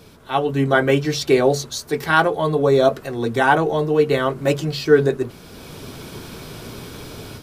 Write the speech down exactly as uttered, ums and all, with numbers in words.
I will do my major scales, staccato on the way up and legato on the way down, making sure that the